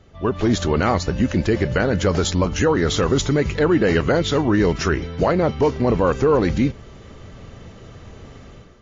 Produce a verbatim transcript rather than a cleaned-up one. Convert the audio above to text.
We're pleased to announce that you can take advantage of this luxurious service to make everyday events a real treat. Why not book one of our thoroughly detailed